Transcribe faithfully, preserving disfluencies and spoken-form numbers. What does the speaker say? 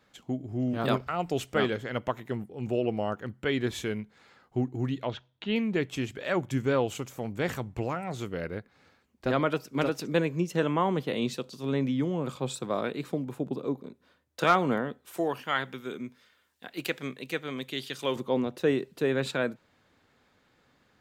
Hoe, hoe ja. een aantal spelers, ja. en dan pak ik een, een Wollemark, een Pedersen, hoe, hoe die als kindertjes bij elk duel soort van weggeblazen werden. Dat, ja, maar, dat, maar dat... dat ben ik niet helemaal met je eens, dat het alleen die jongere gasten waren. Ik vond bijvoorbeeld ook een Trauner. Vorig jaar hebben we hem... Ja, ik, heb hem ik heb hem een keertje, geloof ik, al na twee, twee wedstrijden